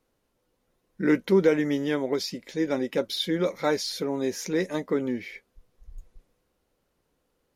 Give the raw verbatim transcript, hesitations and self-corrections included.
Le taux d'aluminium recyclé dans les capsules reste selon Nestlé inconnu.